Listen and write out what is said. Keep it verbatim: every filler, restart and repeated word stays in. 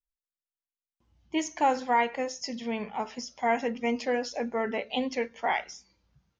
This caused Riker to dream of his past adventures aboard the "Enterprise".